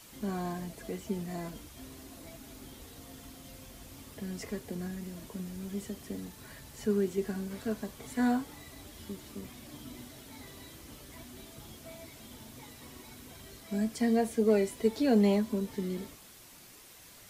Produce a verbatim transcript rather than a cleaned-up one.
ああ懐かしいな。楽しかったな。でもこのムービー撮影もすごい時間がかかってさ、そうそう、まーちゃんがすごい素敵よね、本当に。